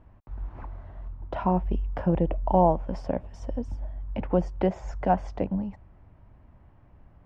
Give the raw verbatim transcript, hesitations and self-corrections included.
Toffee coated all the surfaces. It was disgustingly